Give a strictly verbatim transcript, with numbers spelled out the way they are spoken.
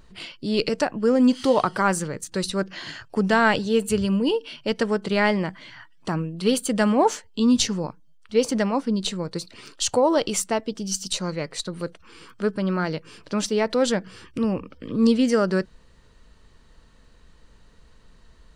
И это было не то, оказывается. То есть вот куда ездили мы, это вот реально там двести домов и ничего. двести домов и ничего. То есть школа из ста пятидесяти человек, чтобы вот вы понимали. Потому что я тоже, ну, не видела до этого.